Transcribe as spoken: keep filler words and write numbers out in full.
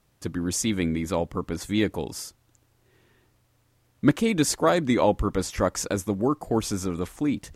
to be receiving these all-purpose vehicles. McKay described the all-purpose trucks as the workhorses of the fleet,